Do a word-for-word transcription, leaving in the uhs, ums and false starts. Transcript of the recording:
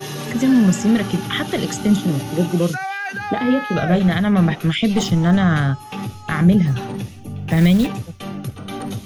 زي ما الممثلين مركزين حتى الاكستنشن والحاجات دي برضه، لا هي بتبقى باينه، انا ما ما احبش ان انا اعملها، فاهماني؟